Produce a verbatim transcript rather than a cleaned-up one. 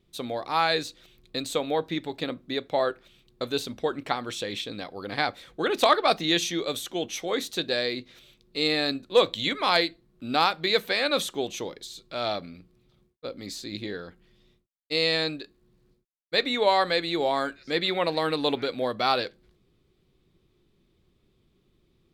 some more eyes, and so more people can be a part of this important conversation that we're going to have. We're going to talk about the issue of school choice today. And look, you might not be a fan of school choice. Um, let me see here. And maybe you are, maybe you aren't. Maybe you want to learn a little bit more about it.